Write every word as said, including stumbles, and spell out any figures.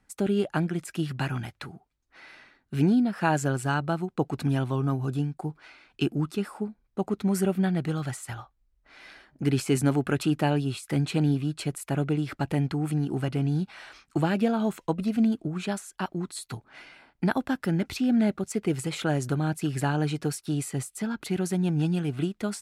historii anglických baronetů. V ní nacházel zábavu, pokud měl volnou hodinku, i útěchu, pokud mu zrovna nebylo veselo. Když si znovu pročítal již stenčený výčet starobylých patentů v ní uvedený, uváděla ho v obdivný úžas a úctu. Naopak nepříjemné pocity vzešlé z domácích záležitostí se zcela přirozeně měnily v lítost